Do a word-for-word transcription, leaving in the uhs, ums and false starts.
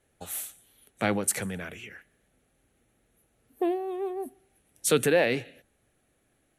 by what's coming out of here. So today,